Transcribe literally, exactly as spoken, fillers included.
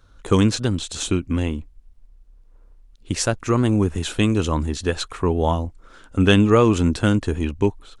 Coincidence to suit me. He sat drumming with his fingers on his desk for a while, and then rose and turned to his books.